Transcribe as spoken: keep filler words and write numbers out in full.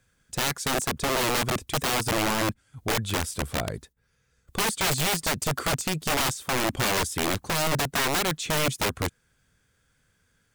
attacks on September eleventh, two thousand one were justified. Posters used it to critique U S foreign policy and claimed that the letter changed their perspective.